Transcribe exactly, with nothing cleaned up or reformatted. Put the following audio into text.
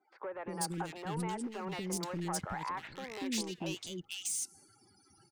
Square that enough of Nomad Zone at the North Park are actually making a